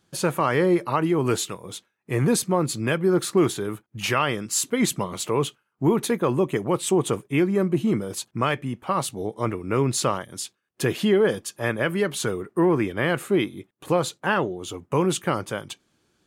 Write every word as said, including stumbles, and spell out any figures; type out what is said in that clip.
S F I A audio listeners, in this month's Nebula exclusive, Giant Space Monsters, we'll take a look at what sorts of alien behemoths might be possible under known science. To hear it and every episode early and ad-free, plus hours of bonus content,